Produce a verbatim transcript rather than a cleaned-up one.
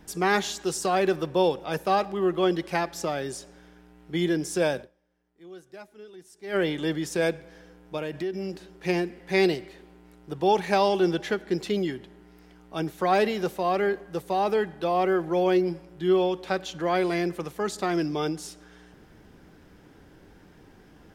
smashed the side of the boat. I thought we were going to capsize, Beaton said. It was definitely scary, Libby said, but I didn't pan- panic. The boat held and the trip continued. On Friday, the father, the father-daughter rowing duo touched dry land for the first time in months.